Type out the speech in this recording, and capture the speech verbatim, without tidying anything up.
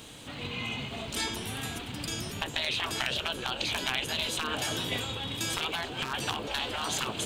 President Nunn recognize that it's a southern part of Niagara South